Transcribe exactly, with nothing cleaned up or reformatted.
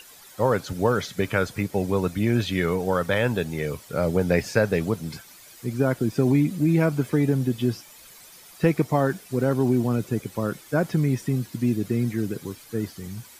Or it's worse because people will abuse you or abandon you uh, when they said they wouldn't. Exactly. So we, we have the freedom to just take apart whatever we want to take apart. That to me seems to be the danger that we're facing.